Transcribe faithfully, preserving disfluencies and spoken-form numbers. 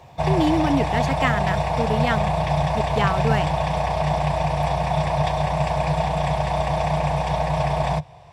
พรุ่งนี้มีวันหยุดราชการนะรู้หรือยังหยุดยาวด้วย